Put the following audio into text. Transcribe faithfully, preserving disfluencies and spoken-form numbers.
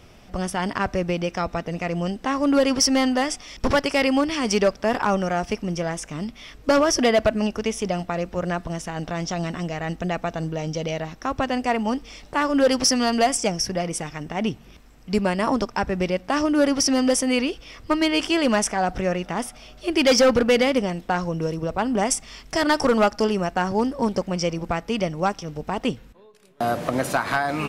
Pengesahan A P B D Kabupaten Karimun tahun dua ribu sembilan belas, Bupati Karimun Haji Doktor Aunur Rafiq menjelaskan bahwa sudah dapat mengikuti sidang paripurna pengesahan rancangan anggaran pendapatan belanja daerah Kabupaten Karimun tahun dua ribu sembilan belas yang sudah disahkan tadi, di mana untuk A P B D tahun dua ribu sembilan belas sendiri memiliki lima skala prioritas yang tidak jauh berbeda dengan tahun dua ribu delapan belas karena kurun waktu lima tahun untuk menjadi bupati dan wakil bupati. Pengesahan